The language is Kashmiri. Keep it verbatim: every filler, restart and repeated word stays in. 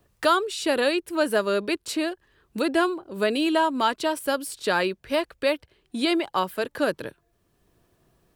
کم شرائط و ضوابط چھِ وھدم ؤنیلا ماچا سبٕز چایہِ پھیٚکھ پٮ۪ٹھ ییٚمہِ آفر خٲطرٕ؟